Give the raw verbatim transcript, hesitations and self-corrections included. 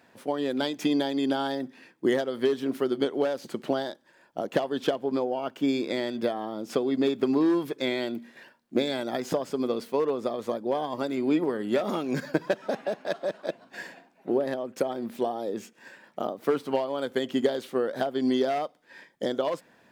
California in nineteen ninety-nine. We had a vision for the Midwest to plant uh, Calvary Chapel, Milwaukee, and uh, so we made the move. And man, I saw some of those photos. I was like, wow, honey, we were young. Boy, how time flies. Uh, first of all, I want to thank you guys for having me up, and also